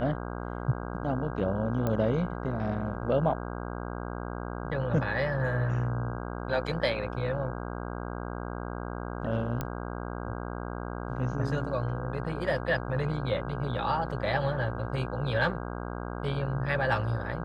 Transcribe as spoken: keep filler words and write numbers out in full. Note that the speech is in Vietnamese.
Đấy, nó không có kiểu như hồi đấy thì là vỡ mộng. Chung là phải uh, lo kiếm tiền này kia đúng không? Ừ. Hồi xưa tôi còn đi thi, ý là cái đợt mà đi thi về đi thi võ tôi kể không á, là tôi thi cũng nhiều lắm, thi hai ba lần thì phải.